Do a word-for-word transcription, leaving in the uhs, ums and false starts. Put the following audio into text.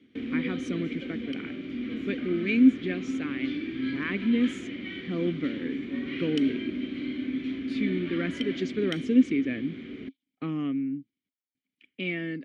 I have so much respect for that. But the Wings just signed Magnus Hellberg, goalie, to the rest of the just for the rest of the season. Um, and